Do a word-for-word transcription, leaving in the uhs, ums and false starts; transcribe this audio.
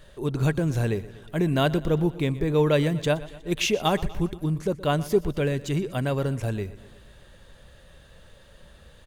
उद्घाटन झाले आणि नादप्रभू केंपेगौडा यांच्या एकशे आठ फूट उंच कांस्य पुतळ्याचेही अनावरण झाले.